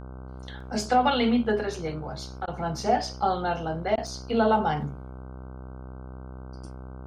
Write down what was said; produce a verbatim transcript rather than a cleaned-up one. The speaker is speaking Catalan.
Es troba al límit de tres llengües: el francès, el neerlandès i l'alemany.